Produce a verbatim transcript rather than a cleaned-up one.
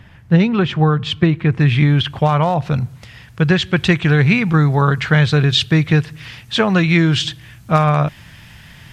The English word speaketh is used quite often, but this particular Hebrew word translated speaketh is only used uh,